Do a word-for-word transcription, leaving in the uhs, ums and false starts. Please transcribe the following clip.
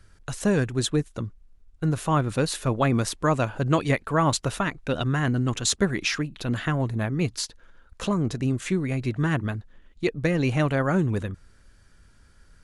A third was with them, and the five of us, for Weymouth's brother had not yet grasped the fact that a man and not a spirit shrieked and howled in our midst, clung to the infuriated madman, yet barely held our own with him.